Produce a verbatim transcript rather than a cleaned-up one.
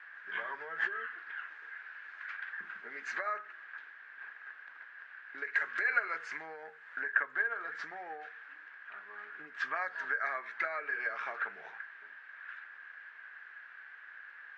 דיברנו על זה. במצוות לקבל על עצמו, לקבל על עצמו מצוות ואהבת לרעך כמוך.